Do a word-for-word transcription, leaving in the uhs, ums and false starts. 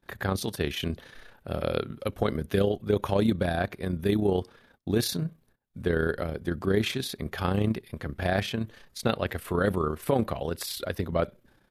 consultation uh, appointment. They'll they'll call you back and they will listen. They're uh, they're gracious and kind and compassionate. It's not like a forever phone call. It's I think about